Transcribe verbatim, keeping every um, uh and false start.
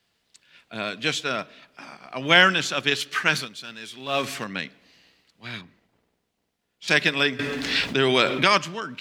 Uh, just a, uh, awareness of his presence and his love for me. Wow. Secondly, there was, God's word